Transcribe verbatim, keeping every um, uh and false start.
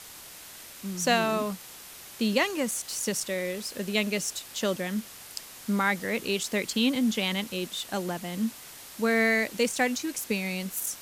Mm-hmm. So the youngest sisters, or the youngest children, Margaret, age thirteen, and Janet, age eleven, were they started to experience